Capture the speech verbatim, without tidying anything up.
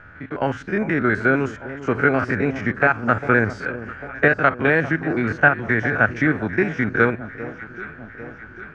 aos trinta e dois anos, sofreu um acidente de carro na França. Tetraplégico em estado vegetativo desde então.